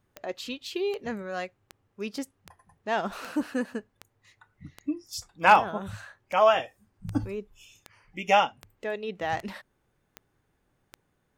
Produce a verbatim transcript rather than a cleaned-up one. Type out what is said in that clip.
a cheat sheet? And we're like, we just no. no. no. Go away. We be gone. Don't need that.